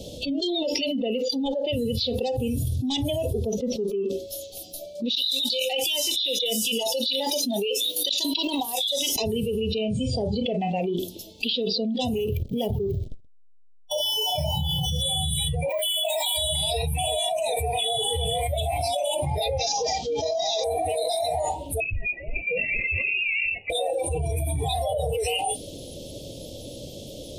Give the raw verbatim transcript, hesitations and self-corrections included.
हिंदू, मुस्लिम, दलित समाजातील विविध क्षेत्रातील मान्यवर उपस्थित होते. विशेष म्हणजे ऐतिहासिक शिवजयंती लातूर जिल्ह्यातच नव्हे तर संपूर्ण महाराष्ट्रातील आगळीवेगळी जयंती साजरी करण्यात आली. किशोर सोनकांबळे, लातूर.